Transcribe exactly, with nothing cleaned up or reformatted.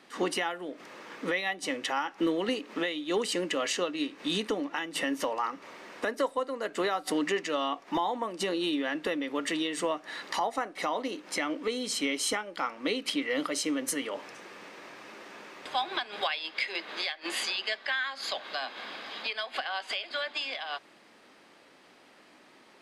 图加入，维安警察努力为游行者设立移动安全走廊。本次活动的主要组织者毛孟静议员对美国之音说，逃犯条例将威胁香港媒體人和新聞自由。訪問維權人士嘅家屬啊，然後誒寫咗一啲誒。